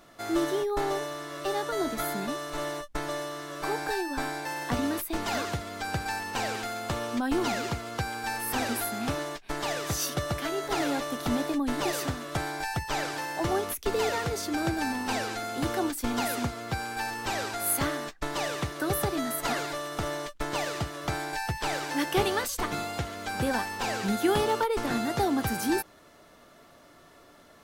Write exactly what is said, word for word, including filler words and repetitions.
右を選ぶのですね。後悔はありませんか？迷う？そうですね。しっかりと迷って決めてもいいでしょう。思いつきで選んでしまうのもいいかもしれません。さあ、どうされますか？わかりました。では、右を選ばれたあなたを待つ人生